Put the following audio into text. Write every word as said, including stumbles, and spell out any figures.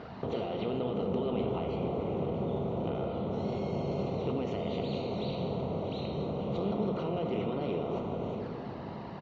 こちら自分のことどうでもいいのかい、うん、ごめんなさい。そんなこと考えてる暇ないよ。